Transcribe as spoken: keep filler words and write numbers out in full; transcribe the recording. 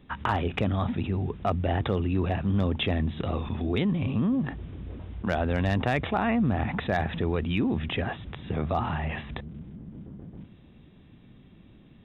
I can offer you a battle you have no chance of winning. Rather an anticlimax after what you've just survived.